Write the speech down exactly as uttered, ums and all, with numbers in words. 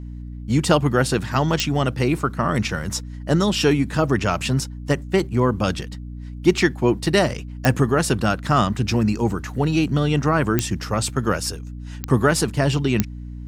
You tell Progressive how much you want to pay for car insurance, and they'll show you coverage options that fit your budget. Get your quote today at Progressive dot com to join the over twenty-eight million drivers who trust Progressive. Progressive Casualty Insurance